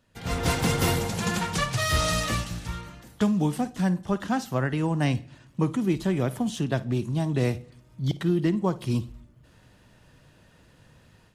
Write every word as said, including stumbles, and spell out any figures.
Trong buổi phát thanh, podcast và radio này, mời quý vị theo dõi phóng sự đặc biệt nhan đề Di cư đến Hoa Kỳ.